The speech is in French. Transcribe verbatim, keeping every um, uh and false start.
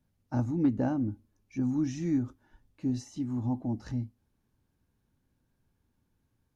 À vous, mesdames, je vous jure que si vous rencontrez